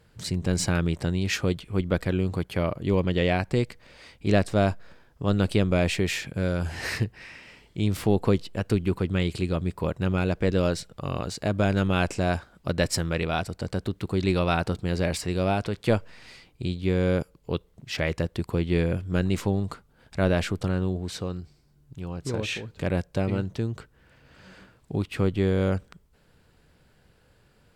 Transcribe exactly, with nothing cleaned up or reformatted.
szinten számítani is, hogy, hogy bekerülünk, hogyha jól megy a játék, illetve vannak ilyen belsős uh, infók, hogy hát tudjuk, hogy melyik liga mikor nem áll le. Például az, az é bé el nem állt le a decemberi váltottat, tehát tudtuk, hogy liga váltott, mi az Erste liga váltottja, így uh, ott sejtettük, hogy uh, menni fogunk. Ráadásul talán U huszonnyolcas kerettel mentünk. Úgyhogy uh,